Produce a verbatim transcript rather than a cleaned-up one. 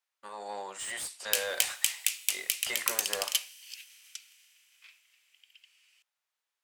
Oh, juste euh, quelques heures.